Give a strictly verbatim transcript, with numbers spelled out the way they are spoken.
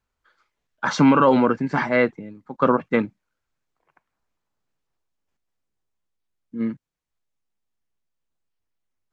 احسن مره او مرتين في حياتي، يعني بفكر اروح تاني. مم.